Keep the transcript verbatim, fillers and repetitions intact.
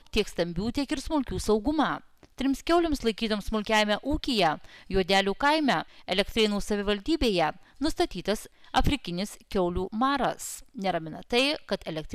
tiek stambių, tiek ir smulkių saugumą. Trims kiauliams laikytoms smulkiajame ūkyje, Juodelių kaime, Elektrėnų savivaldybėje nustatytas afrikinis kiaulių maras. Neramina tai, kad Elektrėnų